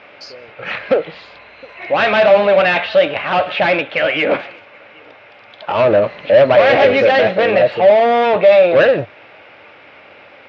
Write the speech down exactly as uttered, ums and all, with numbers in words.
Why am I the only one actually out trying to kill you? I don't know. Everybody Where have you guys been this whole game? Where is